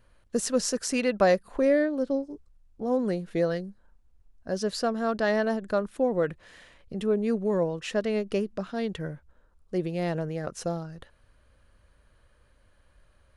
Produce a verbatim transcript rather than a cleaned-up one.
This was succeeded by a queer little lonely feeling, as if somehow Diana had gone forward into a new world, shutting a gate behind her, leaving Anne on the outside.